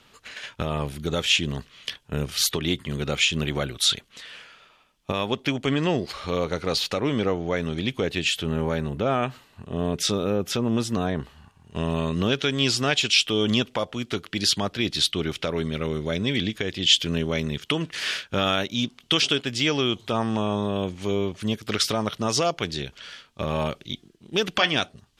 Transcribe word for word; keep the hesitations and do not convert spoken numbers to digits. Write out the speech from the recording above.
в годовщину, в столетнюю годовщину революции. Вот ты упомянул как раз Вторую мировую войну, Великую Отечественную войну. Да, цену мы знаем. Но это не значит, что нет попыток пересмотреть историю Второй мировой войны, Великой Отечественной войны. В том, и то, что это делают там в, в некоторых странах на Западе, это понятно.